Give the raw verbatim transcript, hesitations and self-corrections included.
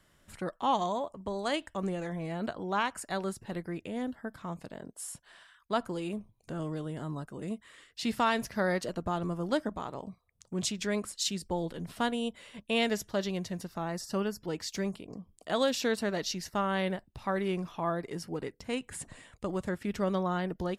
After all, Blake, on the other hand, lacks Ella's pedigree and her confidence. Luckily, though really unluckily, she finds courage at the bottom of a liquor bottle. When she drinks, she's bold and funny, and as pledging intensifies, so does Blake's drinking. Ella assures her that she's fine, partying hard is what it takes, but with her future on the line, Blake